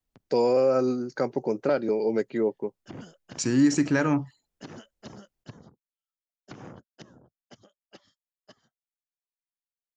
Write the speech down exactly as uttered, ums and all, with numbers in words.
todo al campo contrario, ¿o me equivoco? Sí, sí, claro.